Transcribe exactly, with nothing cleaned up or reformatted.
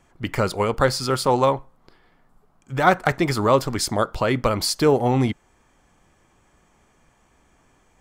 because oil prices are so low. That, I think, is a relatively smart play, but I'm still only